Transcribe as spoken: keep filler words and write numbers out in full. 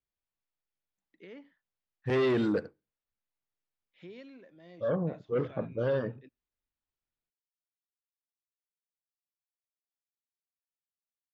ايه؟ هيل. هيل، ماشي. اه، لا دول سؤال فعلا ال... حباية. ال...